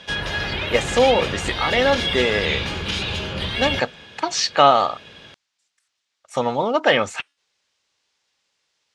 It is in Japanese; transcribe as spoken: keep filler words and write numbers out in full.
いや、そうですよ。あれなんて、なんか確か、その物語のさ